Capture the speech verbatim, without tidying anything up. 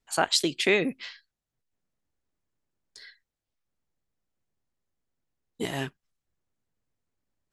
that's actually true. Yeah.